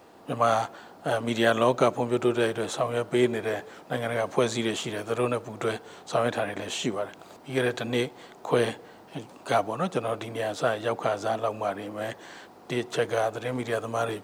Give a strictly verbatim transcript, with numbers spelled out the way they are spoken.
မြန်မာမီဒီယာလောကဖွံ့ဖြိုးတိုးတက်ရေးအတွက်ဆောင်ရွက်ပေးနေတဲ့နိုင်ငံတကာဖွဲ့စည်းတွေရှိတယ်သူတို့နဲ့ပူးတွဲဆောင်ရွက်ထားတယ်လည်းရှိပါတယ်ပြီးခဲ့တဲ့တစ်နေ့ခွဲကပေါ့နော်ကျွန်တော်ဒီနေရာစရောက်ခါစားလောက်မှနေမယ်ဒီချက်ကသတင်းမီဒီယာသမားတွေ